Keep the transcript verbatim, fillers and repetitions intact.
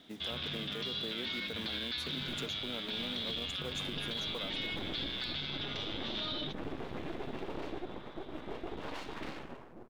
per l'intero periodo di permanenza di ciascun alunno nella nostra istituzione scolastica.